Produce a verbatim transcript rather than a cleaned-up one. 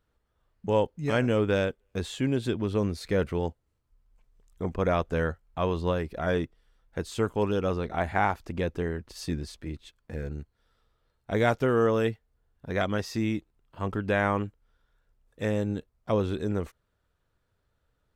Well, yeah. I know that as soon as it was on the schedule and put out there, I was like, I had circled it. I was like, I have to get there to see the speech. And I got there early. I got my seat, hunkered down, and I was in the